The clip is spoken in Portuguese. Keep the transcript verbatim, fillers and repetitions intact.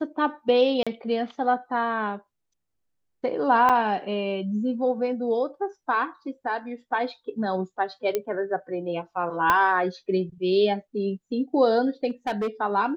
tá bem, a criança ela tá, sei lá, é, desenvolvendo outras partes, sabe? Os pais que, não, os pais querem que elas aprendem a falar, a escrever, assim, cinco anos tem que saber falar